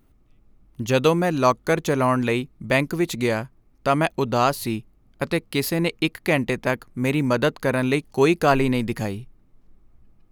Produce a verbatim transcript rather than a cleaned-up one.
ਜਦੋਂ ਮੈਂ ਲਾਕਰ ਚਲਾਉਣ ਲਈ ਬੈਂਕ ਵਿੱਚ ਗਿਆ ਤਾਂ ਮੈਂ ਉਦਾਸ ਸੀ ਅਤੇ ਕਿਸੇ ਨੇ ਇੱਕ ਘੰਟੇ ਤੱਕ ਮੇਰੀ ਮਦਦ ਕਰਨ ਲਈ ਕੋਈ ਕਾਹਲੀ ਨਹੀਂ ਦਿਖਾਈ।